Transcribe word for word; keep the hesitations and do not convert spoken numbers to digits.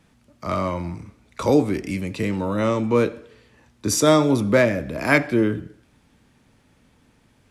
Um, COVID even came around, but the sound was bad. The actor